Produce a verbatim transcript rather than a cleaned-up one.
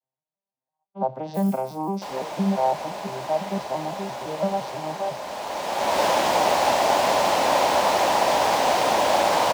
La present resolució tindrà efectivitat des del mateix dia de la seva data.